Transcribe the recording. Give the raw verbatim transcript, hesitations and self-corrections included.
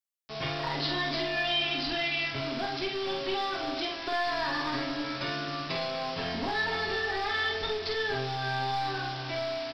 I tried to reach for you, but you've lost your mind.